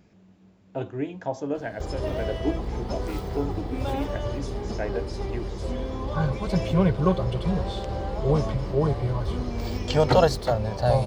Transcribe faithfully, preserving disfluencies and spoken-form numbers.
Agreeing counsellors and experts note that the book should not be thrown too quickly as misguided views. 아유, 어제 비 오니 별로도 안 좋던 거지. 오일 비, 오일 비여가지고. 기온 떨어졌잖아요, 다행히.